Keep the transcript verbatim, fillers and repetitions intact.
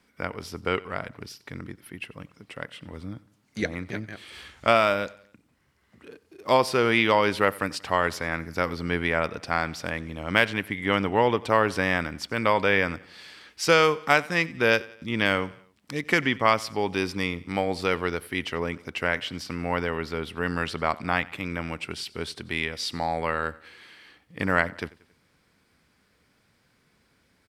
that was the boat ride was going to be the feature length attraction, wasn't it? Yeah. Main thing. Yeah, yeah. Uh, also, he always referenced Tarzan because that was a movie out at the time saying, you know, imagine if you could go in the world of Tarzan and spend all day. And so I think that, you know, it could be possible Disney mulls over the feature-length attraction some more. There was those rumors about Night Kingdom, which was supposed to be a smaller interactive